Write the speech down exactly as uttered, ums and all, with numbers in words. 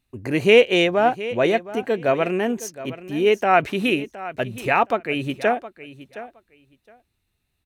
गृहे एव वैयक्तिकगवर्नेन्स् इत्येताभिः अध्यापकैः च